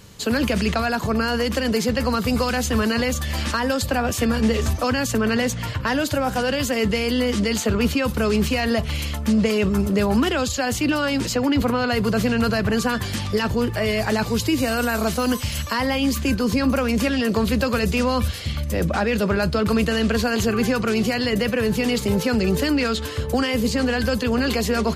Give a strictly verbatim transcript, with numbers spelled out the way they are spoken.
personal que aplicaba la jornada de treinta y siete coma cinco horas semanales a los tra- sema- horas semanales a los trabajadores eh, del, del Servicio Provincial de, de Bomberos. Así lo ha, según ha informado la Diputación en nota de prensa, la, eh, a la justicia ha dado la razón a la institución provincial en el conflicto colectivo eh, abierto por el actual Comité de Empresa del Servicio Provincial de Prevención y Extinción de Incendios, una decisión del Alto Tribunal que ha sido acogida